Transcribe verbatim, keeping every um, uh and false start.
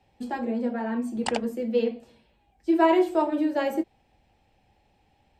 no Instagram, já vai lá me seguir pra você ver de várias formas de usar esse